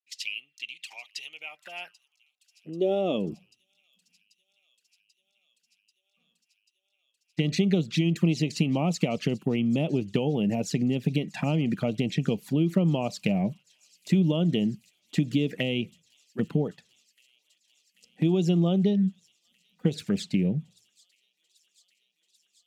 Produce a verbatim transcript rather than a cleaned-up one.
sixteen. Did you talk to him about that? No. Danchenko's June twenty sixteen Moscow trip, where he met with Dolan, had significant timing because Danchenko flew from Moscow to London to give a report. Who was in London? Christopher Steele.